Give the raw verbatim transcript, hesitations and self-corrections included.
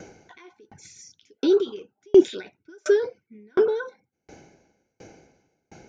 affix to indicate things like person, number,